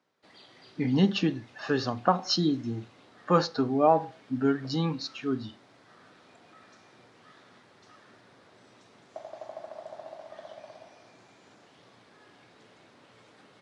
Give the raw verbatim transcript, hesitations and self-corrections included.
Une étude faisant partie des Post-World Building Studies.